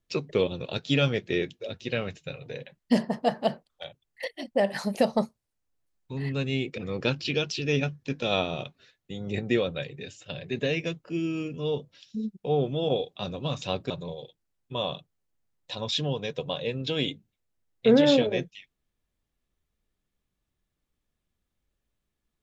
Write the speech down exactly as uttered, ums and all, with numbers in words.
ちょっとあの諦めて、諦めてたので、はい、なるほど。そんなにあのガチガチでやってた人間ではないです。はい。で、大学の方も、あの、まあ、サークル、あの、まあ、楽しもうねと、まあ、エンジョイ、エうンジョイしようねっん。ていう